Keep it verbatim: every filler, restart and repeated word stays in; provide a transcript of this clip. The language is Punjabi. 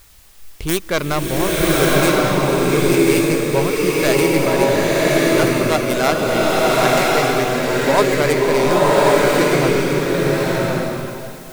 ਠੀਕ ਕਰਨਾ ਬਹੁਤ ਹੀ ਜ਼ਰੂਰੀ ਹੈ। ਇਹ ਇੱਕ ਬਹੁਤ ਹੀ ਭੈੜੀ ਬਿਮਾਰੀ ਹੈ। ਦਸਤ ਦਾ ਇਲਾਜ ਲਈ ਸਾਡੇ ਪਿੰਡ ਵਿੱਚ ਬਹੁਤ ਸਾਰੇ ਘਰੇਲੂ ਨੁਸਖੇ ਹਨ।